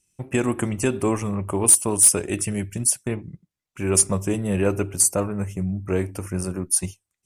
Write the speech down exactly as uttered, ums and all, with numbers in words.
Первый комитет должен руководствоваться этими принципами при рассмотрении ряда представленных ему проектов резолюций.